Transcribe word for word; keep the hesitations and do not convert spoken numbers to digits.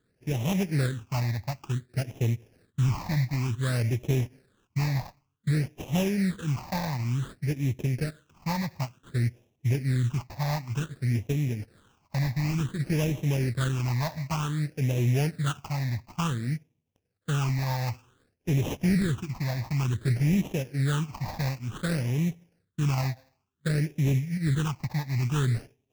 Yeah, I haven't learned how to practice section is simple as well, because there's, there's tones and sounds that you can get from a factory that you just can't get from your fingers. And if you're in a situation where you're going in a rock band and they want that kind of tone, or you're in a studio situation where the producer wants a certain sound, you know, then you're, you're going to have to come up with a good